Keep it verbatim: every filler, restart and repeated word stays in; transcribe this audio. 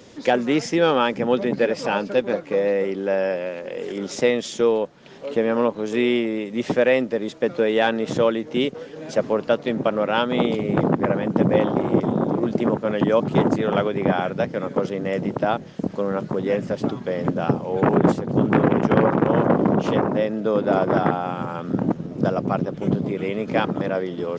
Caldissima ma anche molto interessante perché il, il senso, chiamiamolo così, differente rispetto agli anni soliti ci ha portato in panorami veramente belli. L'ultimo che ho negli occhi è il Giro Lago di Garda, che è una cosa inedita con un'accoglienza stupenda, o il secondo giorno scendendo da, da, dalla parte appunto tirrenica, meraviglioso.